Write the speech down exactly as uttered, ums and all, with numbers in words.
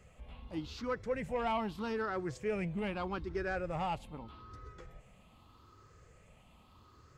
A short twenty-four hours later, I was feeling great. I wanted to get out of the hospital.